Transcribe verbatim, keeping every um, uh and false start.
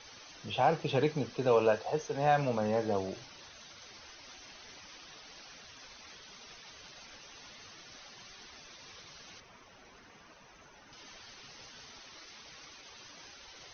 مش عارف يشاركني في كده ولا تحس ان هي مميزة و...